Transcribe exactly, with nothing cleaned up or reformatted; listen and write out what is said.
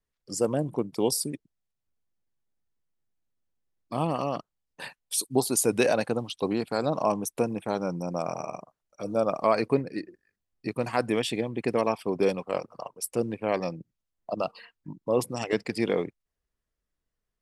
زمان كنت بصي. اه اه. بص صدق انا كده مش طبيعي فعلا، اه مستني فعلا ان انا ان انا اه يكون يكون حد ماشي جنبي كده والعب في ودانه فعلا، اه مستني فعلا. انا ناقصني حاجات كتير قوي.